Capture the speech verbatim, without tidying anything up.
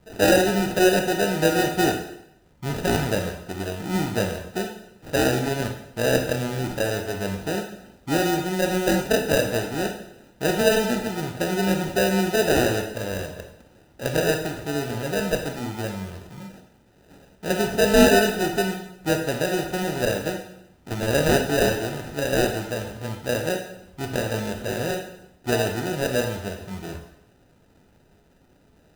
Fe'li müselef eden demesi nisan demektir, yani iz demektir. Fe'lini, fe'lini müselef edense yeryüzünde bir menset elde edilir. Ve diğerinde bizim kendi nefislerimizde de yerleştir. Efeletik sürücü neden nefis ilgilenmiyorsunuz? Nefiste nâreyiz bütün cesede üstünüzlerdir. Bunlara nefsi erdim, ve erdikten üstünüzlerdir. Bu sefer mesele gelebilir, neden müselsin diyor.